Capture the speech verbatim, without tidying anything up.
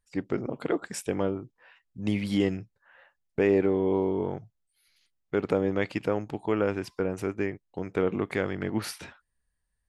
que pues no creo que esté mal ni bien, pero, pero también me ha quitado un poco las esperanzas de encontrar lo que a mí me gusta.